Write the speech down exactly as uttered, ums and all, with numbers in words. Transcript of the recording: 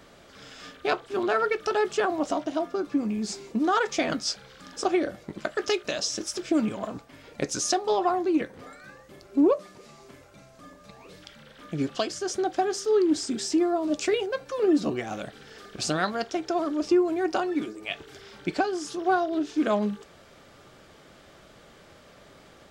Yep, you'll never get to that gem without the help of the Punies. Not a chance. So here, you better take this. It's the Puny Orb. It's a symbol of our leader. Whoop. If you place this in the pedestal you, you see around the tree, the Punies will gather. Just remember to take the orb with you when you're done using it. Because, well, if you don't...